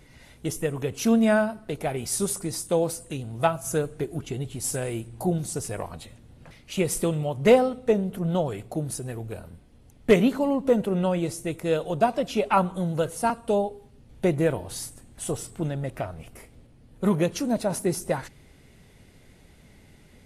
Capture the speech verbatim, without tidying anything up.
Este rugăciunea pe care Iisus Hristos îi învață pe ucenicii săi cum să se roage. Și este un model pentru noi cum să ne rugăm. Pericolul pentru noi este că odată ce am învățat-o pe de rost, să o spunem mecanic, rugăciunea aceasta este așa.